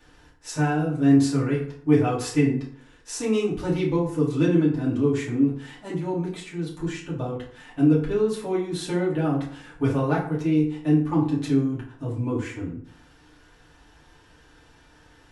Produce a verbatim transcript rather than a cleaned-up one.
Salve and cerate without stint, singing plenty both of liniment and lotion, and your mixtures pushed about, and the pills for you served out, with alacrity and promptitude of motion.